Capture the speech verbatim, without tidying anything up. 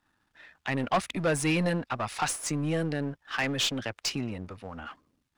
einen oft übersehenen, aber faszinierenden heimischen Reptilienbewohner.